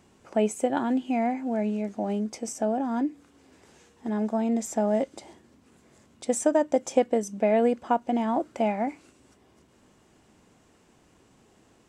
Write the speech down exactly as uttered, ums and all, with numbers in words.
place it on here where you're going to sew it on, and I'm going to sew it just so that the tip is barely popping out there.